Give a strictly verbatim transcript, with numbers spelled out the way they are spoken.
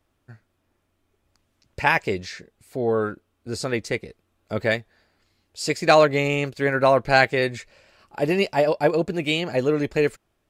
package for the Sunday Ticket. Okay, sixty dollars game, three hundred dollars package. I didn't. I I opened the game. I literally played it for